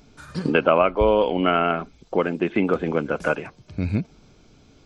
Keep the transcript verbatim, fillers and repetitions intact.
De tabaco, unas cuarenta y cinco o cincuenta hectáreas. Uh-huh.